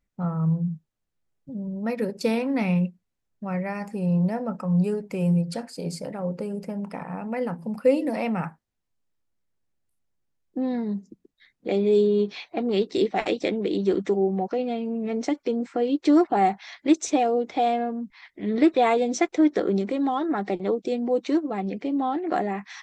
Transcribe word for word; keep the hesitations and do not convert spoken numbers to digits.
Ờ, Máy rửa chén này. Ngoài ra thì nếu mà còn dư tiền thì chắc chị sẽ đầu tư thêm cả máy lọc không khí nữa em ạ. Ừm, Vậy thì em nghĩ chị phải chuẩn bị dự trù một cái ngân, ngân sách kinh phí trước và list theo theo list ra danh sách thứ tự những cái món mà cần ưu tiên mua trước và những cái món gọi là